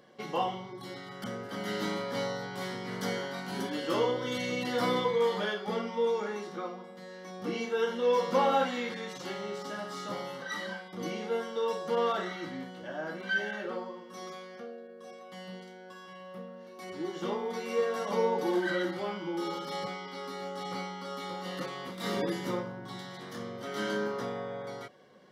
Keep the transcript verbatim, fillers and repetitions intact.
Bon. There's only Hugo and one more is gone, leaving nobody who sings that song, leaving nobody who carry it on. There's only a Hugo and one more is gone.